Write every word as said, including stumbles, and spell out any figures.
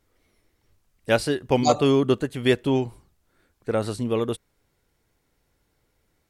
Já si pamatuju doteď větu, která zaznívala dost.